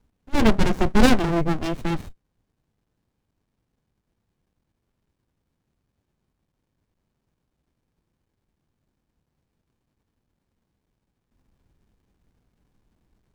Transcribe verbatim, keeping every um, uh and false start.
Bueno, pero superarlo, digo, dices.